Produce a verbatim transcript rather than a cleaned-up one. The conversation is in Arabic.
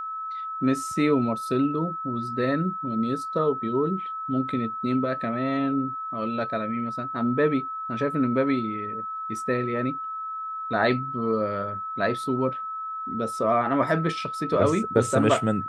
ميسي ومارسيلو وزدان وانيستا وبيول. ممكن اتنين بقى كمان، اقول لك على مين مثلا، امبابي. انا شايف ان امبابي يستاهل يعني. لعيب آه، لعيب سوبر. بس آه، انا ما بحبش شخصيته بس قوي، بس بس انا مش بقى. من